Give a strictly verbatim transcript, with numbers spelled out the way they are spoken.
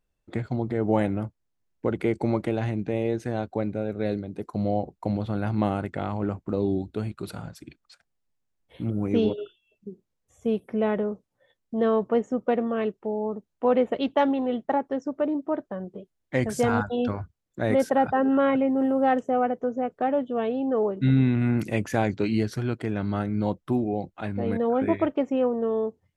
que es como que bueno, porque como que la gente se da cuenta de realmente cómo, cómo son las marcas o los productos y cosas así. O sea, muy Sí, bueno. sí, claro. No, pues súper mal por, por eso. Y también el trato es súper importante. O sea, si a mí Exacto, me exacto. tratan mal en un lugar, sea barato, sea caro, yo ahí no vuelvo. Mm, exacto, y eso es lo que la man no tuvo al Ahí no momento vuelvo de... porque si uno